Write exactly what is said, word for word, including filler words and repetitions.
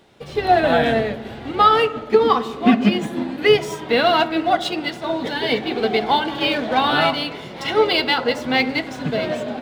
My gosh, what is this, Bill? I've been watching this all day. People have been on here riding. Tell me about this magnificent beast.